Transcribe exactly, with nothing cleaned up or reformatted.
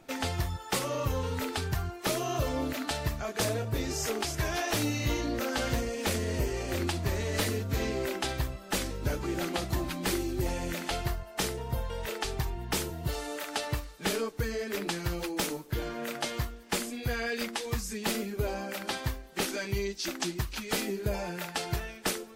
I got a piece of sky in my hand, baby. Nakwila makumile leo pele naoka sinali kuziba biza nichitikila